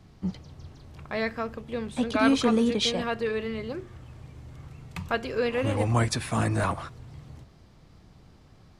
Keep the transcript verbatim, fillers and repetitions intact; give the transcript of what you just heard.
Ayağa kalkabiliyor musun? Galiba kalkacaklarını hadi öğrenelim. Hadi öğrenelim. We will wait to find out.